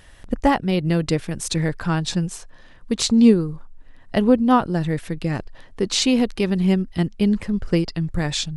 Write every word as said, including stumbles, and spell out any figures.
But that made no difference to her conscience, which knew and would not let her forget that she had given him an incomplete impression.